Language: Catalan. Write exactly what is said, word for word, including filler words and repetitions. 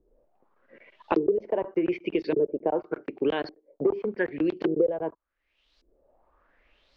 Algunes característiques gramaticals particulars deixen traslluir també l'aragonès.